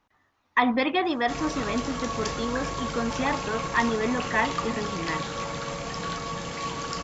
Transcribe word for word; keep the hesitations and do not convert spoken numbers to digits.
Alberga diversos eventos deportivos y conciertos a nivel local y regional.